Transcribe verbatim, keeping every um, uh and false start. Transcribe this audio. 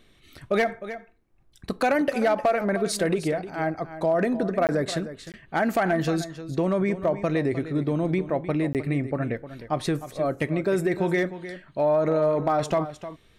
Okay okay तो current यहाँ पर मैंने कुछ स्टडी किया and according to the price action and financials दोनों भी प्रॉपरली देखे, क्योंकि दोनों भी प्रॉपरली देखने इंपॉर्टेंट है। आप सिर्फ टेक्निकल्स देखोगे और स्टॉक